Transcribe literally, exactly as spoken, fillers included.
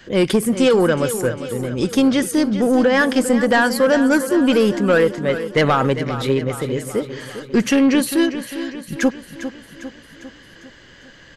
e, kesintiye uğraması önemli. İkincisi, bu uğrayan kesintiden sonra nasıl bir eğitim öğretime devam edebileceği meselesi. Üçüncüsü, çok çok